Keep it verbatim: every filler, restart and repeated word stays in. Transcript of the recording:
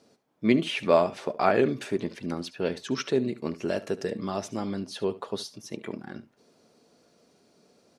Münch war vor allem für den Finanzbereich zuständig und leitete Maßnahmen zur Kostensenkung ein.